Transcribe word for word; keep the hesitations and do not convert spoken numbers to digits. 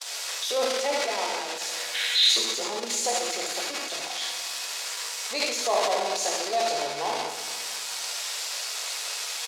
Så upptäcker han att shit, jag har missat den sista flytten här. Vilket skapar en osäkerhet i honom.